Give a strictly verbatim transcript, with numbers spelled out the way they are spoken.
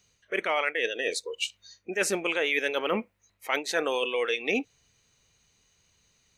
మీరు కావాలంటే ఏదైనా వేసుకోవచ్చు. ఇంతే సింపుల్గా ఈ విధంగా మనం ఫంక్షన్ ఓవర్లోడింగ్ని